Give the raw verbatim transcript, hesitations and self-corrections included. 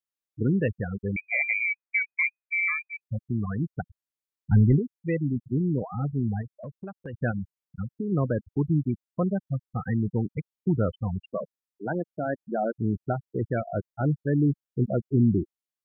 Gründerkerze. Auf den neuen Platz. Angelegt werden die grünen Oasen meist auf Flachdächern. Dazu Norbert Buddendick von der Fachvereinigung Extruder Schaumstoff. Lange Zeit galten Flachdächer als anfällig und als undicht.